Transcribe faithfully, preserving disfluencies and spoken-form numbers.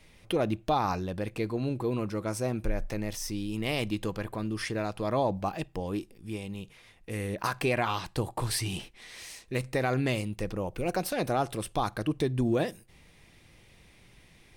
di palle, perché comunque uno gioca sempre a tenersi inedito per quando uscirà la tua roba e poi vieni eh, hackerato così, letteralmente proprio. La canzone tra l'altro spacca, tutte e due.